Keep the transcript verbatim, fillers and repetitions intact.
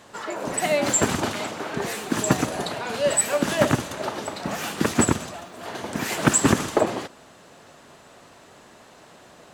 Okay. That was it. That was it.